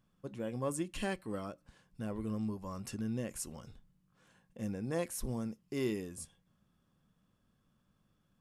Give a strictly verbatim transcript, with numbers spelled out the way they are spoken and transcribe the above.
with Dragon Ball Z Kakarot. Now we're going to move on to the next one. And the next one is